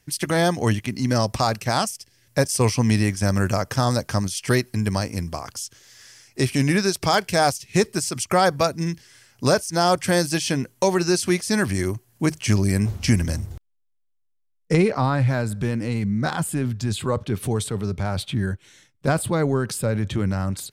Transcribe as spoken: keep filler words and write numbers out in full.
Instagram, or you can email podcast at social media examiner dot com. That comes straight into my inbox. If you're new to this podcast, hit the subscribe button. Let's now transition over to this week's interview with Julian Juniman. A I has been a massive disruptive force over the past year. That's why we're excited to announce